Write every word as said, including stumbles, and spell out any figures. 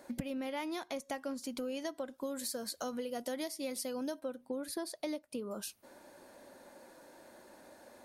El primer año está constituido por cursos obligatorios y el segundo por cursos electivos.